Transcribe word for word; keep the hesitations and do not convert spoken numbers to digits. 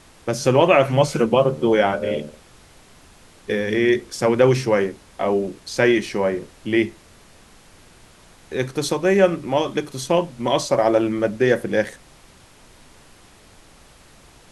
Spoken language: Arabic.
بس الوضع في مصر برضه يعني آه، ايه سوداوي شويه او سيء شويه. ليه؟ اقتصاديا، ما الاقتصاد مؤثر على الماديه في الاخر.